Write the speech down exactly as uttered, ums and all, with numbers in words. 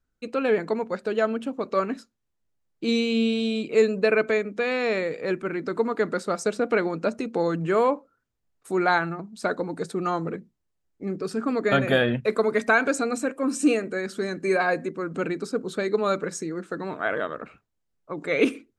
le habían como puesto ya muchos botones. Y en- de repente el perrito como que empezó a hacerse preguntas tipo yo, fulano, o sea, como que es su nombre. Entonces como que, Ok. eh, como que estaba empezando a ser consciente de su identidad y tipo el perrito se puso ahí como depresivo y fue como, verga, pero, ok.